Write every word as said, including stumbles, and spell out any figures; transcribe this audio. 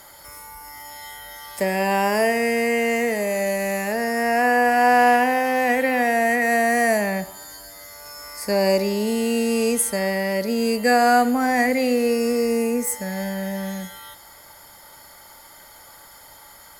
सरी सरी ग म रे सा